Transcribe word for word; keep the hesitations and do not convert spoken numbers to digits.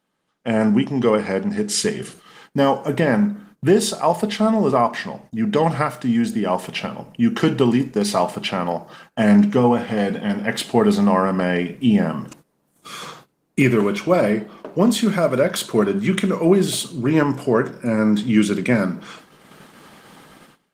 And we can go ahead and hit save. Now, again, this alpha channel is optional. You don't have to use the alpha channel. You could delete this alpha channel and go ahead and export as an R M A E M. Either which way, once you have it exported, you can always re-import and use it again.